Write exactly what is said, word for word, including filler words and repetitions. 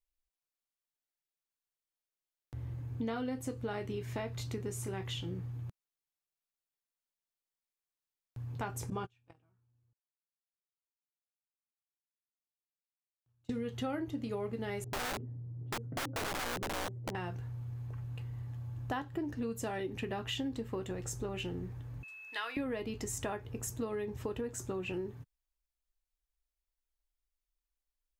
Now let's apply the effect to the selection. That's much better. To return to the organized page, just click on the Organize tab. That concludes our introduction to Photo Explosion. Now you're ready to start exploring Photo Explosion